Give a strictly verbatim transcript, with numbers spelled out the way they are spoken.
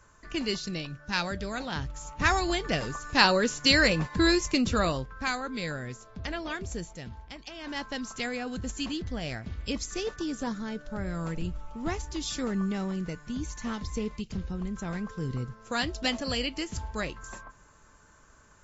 conditioning, power door locks, power windows, power steering, cruise control, power mirrors, an alarm system, an A M F M stereo with a C D player. If safety is a high priority, rest assured knowing that these top safety components are included: front ventilated disc brakes,